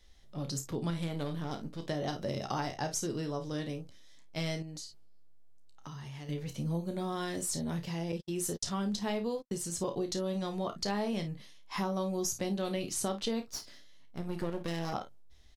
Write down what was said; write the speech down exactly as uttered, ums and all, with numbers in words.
I'll just put my hand on heart and put that out there. I absolutely love learning, and I had everything organised and, okay, here's a timetable. This is what we're doing on what day and how long we'll spend on each subject. And we got about